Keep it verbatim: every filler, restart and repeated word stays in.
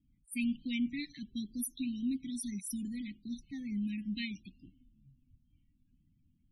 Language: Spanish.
Se encuentra a pocos kilómetros al sur de la costa del mar Báltico.